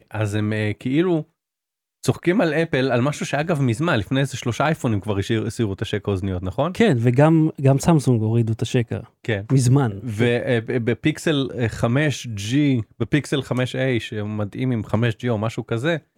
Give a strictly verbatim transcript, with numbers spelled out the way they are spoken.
אז הם כאילו צוחקים על אפל, על משהו שאגב מזמן, לפני איזה שלושה אייפונים כבר הסירו את השקע אוזניות, נכון? כן, וגם גם סמסונג הורידו את השקע. כן. מזמן. ובפיקסל חמש ג'י, בפיקסל חמש איי, שמדהים עם חמש ג'י או משהו כזה,